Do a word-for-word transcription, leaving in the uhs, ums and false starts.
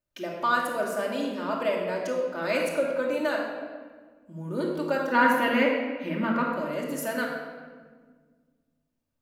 फाटल्या पांच वर्सांनी ह्या ब्रँडाच्यो कांयच कटकटी नात, म्हुणून तुका त्रास जाले हें म्हाका खरेंच दिसना.